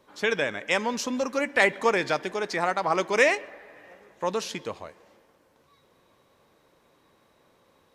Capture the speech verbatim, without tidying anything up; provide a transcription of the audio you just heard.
ছেড়ে দেয় না, এমন সুন্দর করে টাইট করে যাতে করে চেহারাটা ভালো করে প্রদর্শিত হয়।